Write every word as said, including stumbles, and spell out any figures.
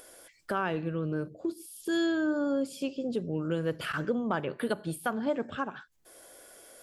제가 알기로는 코스식인지 모르는데 다금발이요. 그러니까 비싼 회를 팔아.